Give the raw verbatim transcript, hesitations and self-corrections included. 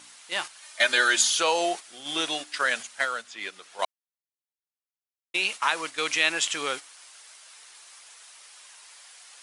Yeah. And there is so little transparency in the process. Me, I would go, Janice, to a